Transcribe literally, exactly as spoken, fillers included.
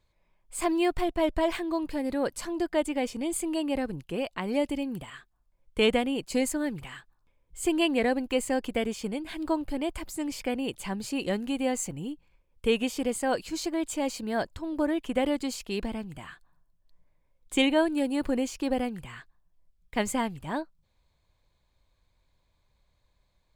삼육팔팔팔 항공편으로 청도까지 가시는 승객 여러분께 알려드립니다. 대단히 죄송합니다. 승객 여러분께서 기다리시는 항공편의 탑승 시간이 잠시 연기되었으니 대기실에서 휴식을 취하시며 통보를 기다려주시기 바랍니다. 즐거운 연휴 보내시기 바랍니다. 감사합니다.